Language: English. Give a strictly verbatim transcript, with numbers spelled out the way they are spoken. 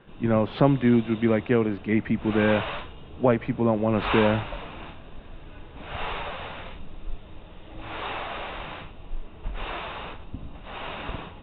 you know, some dudes would be like, yo, there's gay people there. White people don't want us there.